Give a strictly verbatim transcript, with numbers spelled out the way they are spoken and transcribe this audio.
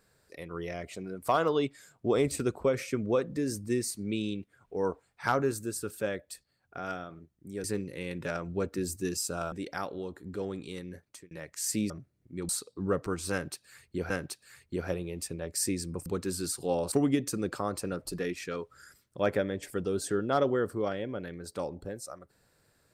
and reaction. And then finally, we'll answer the question, what does this mean, or how does this affect um, you know, and, and um, what does this uh, the outlook going into next season you know, represent you know, you know, heading into next season? Before, what does this loss? Before we get to the content of today's show, like I mentioned, for those who are not aware of who I am, my name is Dalton Pence. I'm a